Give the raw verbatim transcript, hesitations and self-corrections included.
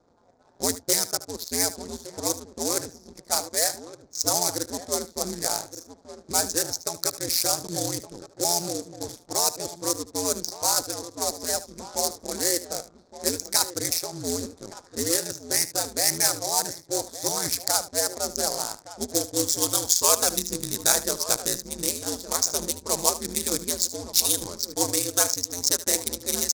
oitenta por cento dos produtores de café são agricultores familiares, mas eles estão caprichando muito. Como os próprios produtores fazem os processos de pós-colheita, eles capricham muito. E eles têm também menores porções de café para zelar. O concurso não só dá visibilidade aos cafés mineiros, mas também promove melhorias contínuas por meio da assistência técnica e